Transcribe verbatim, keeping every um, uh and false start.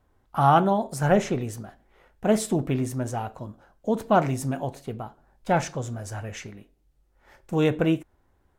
Áno, zhrešili sme. Prestúpili sme zákon. Odpadli sme od teba. Ťažko sme zhrešili. Tvoje príkazy